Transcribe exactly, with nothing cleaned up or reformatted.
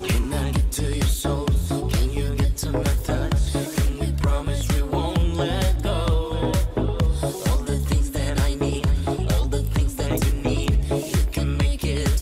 Can I get to your soul? Can you get to my touch? Can we promise we won't let go? All the things that I need, all the things that you need, you can make it.